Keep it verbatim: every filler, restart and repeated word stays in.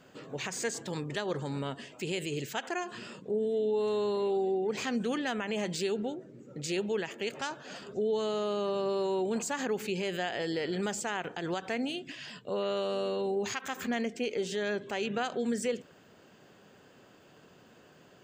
وحسستهم بدورهم في هذه الفترة، والحمد لله معناها تجاوبوا تجاوبوا الحقيقة ونسهروا في هذا المسار الوطني، وحققنا نتائج طيبة ومازال